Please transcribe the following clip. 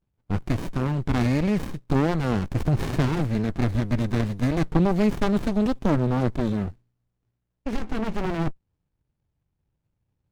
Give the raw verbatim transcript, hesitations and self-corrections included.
A questão para ele se torna, a questão chave, né, para a viabilidade dele é como vencer no segundo turno, não é, Pedro? Exatamente, não é?